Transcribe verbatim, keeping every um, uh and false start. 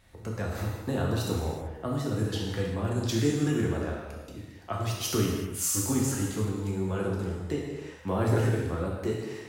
だってあのねあの人もあの人が出た瞬間に周りのジュレードレベルまであったっていう、あの一人すごい最強の人間が生まれたことによって周りのレベルも上がって